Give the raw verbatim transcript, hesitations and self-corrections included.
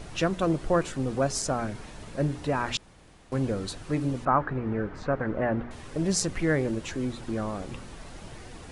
jumped on the porch from the west side, and dashed windows, leaving the balcony near its southern end and disappearing in the trees beyond.